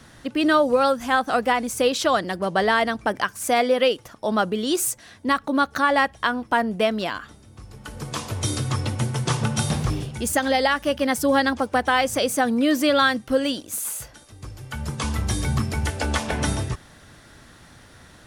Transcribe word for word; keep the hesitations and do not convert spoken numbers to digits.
Filipino World Health Organization nagbabala ng pag-accelerate o mabilis na kumakalat ang pandemya. Isang lalaki kinasuhan ng pagpatay sa isang New Zealand police.